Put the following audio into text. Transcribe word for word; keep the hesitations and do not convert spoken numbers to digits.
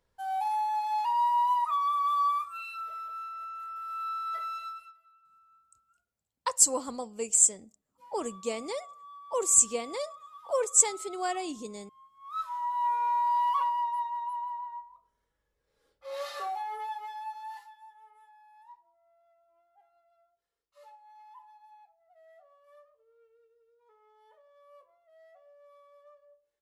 Ad twehmeḍ deg-sen, ur gganen, ur sganen, ur ttanfen wara yegnen.